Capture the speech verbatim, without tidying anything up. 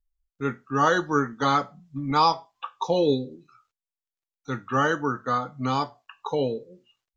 The driver got knocked cold. The driver got knocked cold.